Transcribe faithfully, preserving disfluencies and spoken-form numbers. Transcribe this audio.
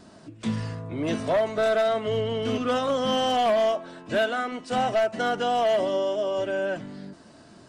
میخوام برم اون را دلم طاقت نداره